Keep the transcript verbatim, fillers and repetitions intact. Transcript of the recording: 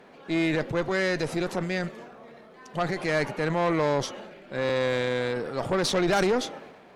Y después pues deciros también, Juanje, que, que tenemos los, eh, los jueves solidarios,